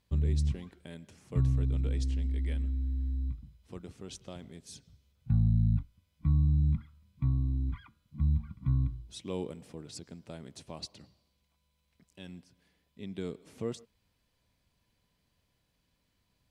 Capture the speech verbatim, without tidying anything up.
on the A string and third fret on the A string again. For the first time it's slow, and for the second time it's faster. And in the first